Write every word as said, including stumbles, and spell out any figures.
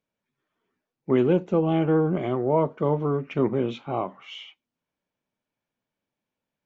We lit the lantern and walked over to his house.